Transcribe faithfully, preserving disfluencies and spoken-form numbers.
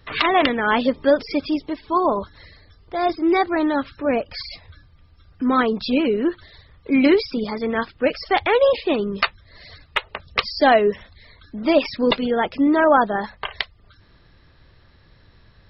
Helen and I have built cities before. There's never enough bricks. Mind you, Lucy has enough bricks for anything. So, this will be like no other.